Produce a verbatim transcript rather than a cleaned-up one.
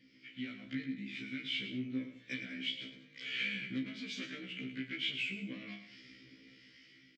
Y al apéndice del segundo era esto. Lo más destacado es que el P P se suma a la